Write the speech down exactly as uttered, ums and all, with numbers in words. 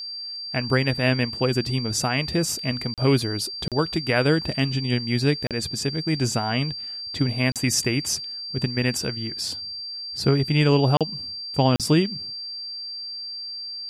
and Brain F M employs a team of scientists and composers to work together to engineer music that is specifically designed to enhance these states within minutes of use. So if you need a little help falling asleep,